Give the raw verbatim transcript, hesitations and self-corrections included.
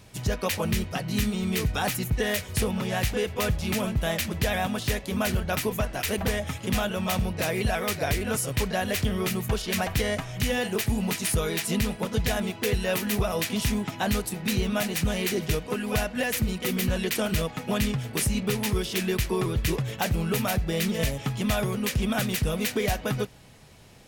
Check up on it, pàdí mi mi ò bá ti tẹ́. So mo ya gbé body one time. Mo jára mọ́ṣẹ́ kí n má lọ dákó bàtà fẹ́gbẹ́. Kí n má lọ máa mu gàrí láàárọ̀ gàrí lọ́sàn kó dalẹ́ kí n ronú bó ṣe máa jẹ́. Díẹ̀ ló kù mo ti sọ̀rọ̀ ìtinú nǹkan tó já mi pé ilẹ̀ olúwa ò kí ń ṣú. I know to be a man is not a day job. Olúwa bless me kémi náà lè turn up. Wọ́n ní kò sí ibẹ̀ wúro ṣe lè korò tó. Adùn ló máa gbẹ̀yìn ẹ̀. Kí n má ronú kí n má mi kàn wípé apẹ́ tó.